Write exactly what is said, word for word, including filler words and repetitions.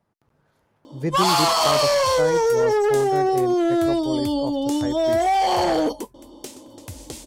Within this part of the site was founded a necropolis of the high priest.